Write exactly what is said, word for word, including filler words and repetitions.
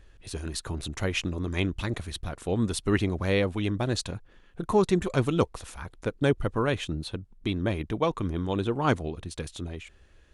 His earnest concentration on the main plank of his platform, the spiriting away of William Bannister, had caused him to overlook the fact that no preparations had been made to welcome him on his arrival at his destination.